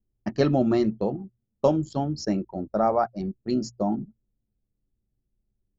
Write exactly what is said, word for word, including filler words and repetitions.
En aquel momento, Thompson se encontraba en Princeton,